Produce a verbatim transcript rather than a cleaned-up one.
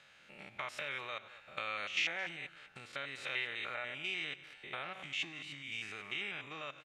поставила э, чай, стали стояли хранили, и она включилась телевизор. Время было